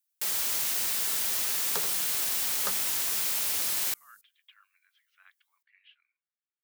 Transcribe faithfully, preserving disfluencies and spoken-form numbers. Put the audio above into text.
Hard to determine its exact location.